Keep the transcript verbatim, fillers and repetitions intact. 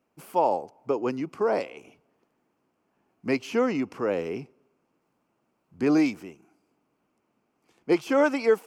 fault. But when you pray, make sure you pray believing. Make sure that you're